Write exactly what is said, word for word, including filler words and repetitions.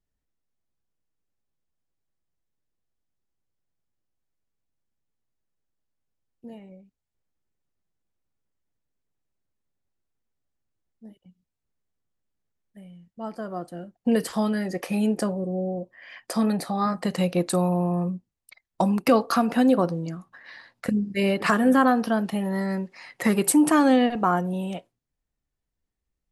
네. 네. 네, 맞아요, 맞아요. 근데 저는 이제 개인적으로, 저는 저한테 되게 좀 엄격한 편이거든요. 근데 다른 사람들한테는 되게 칭찬을 많이